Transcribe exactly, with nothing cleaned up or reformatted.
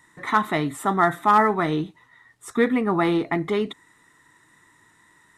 cafe somewhere far away, scribbling away and day